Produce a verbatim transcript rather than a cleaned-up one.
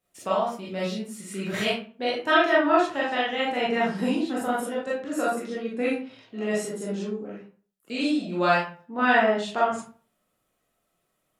se passe, puis imagine si c'est vrai. Mais tant qu'à moi, je préférerais être internée. Je me sentirais peut-être plus en sécurité le septième jour. Et ouais. Moi, je pense.